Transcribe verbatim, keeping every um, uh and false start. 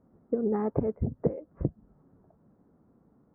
United States